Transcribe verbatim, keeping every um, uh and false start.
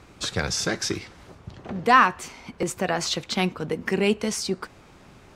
It's kind of sexy. That is Taras Shevchenko, the greatest you